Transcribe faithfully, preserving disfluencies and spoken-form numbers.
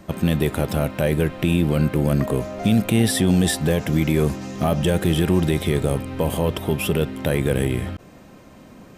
आपने देखा था tiger T one two one को। In case you miss that video, आप जाके जरूर देखिएगा, बहुत खूबसूरत टाइगर है ये।